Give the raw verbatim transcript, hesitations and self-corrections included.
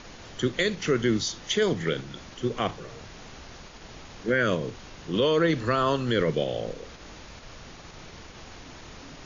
to introduce children to opera. Well, Laurie Brown Mirabal.